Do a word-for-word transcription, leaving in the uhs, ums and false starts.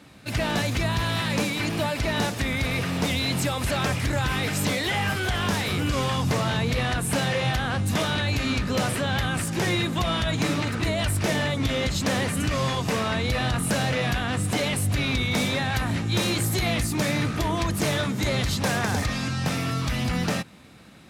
Только ты, идем за край вселенной. Новая заря, твои глаза скрывают бесконечность. Новая заря, здесь ты и я, и здесь мы будем вечно.